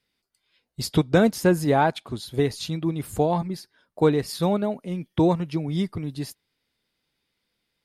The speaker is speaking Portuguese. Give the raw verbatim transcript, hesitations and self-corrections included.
Estudantes asiáticos vestindo uniformes colecionam em torno de um ícone de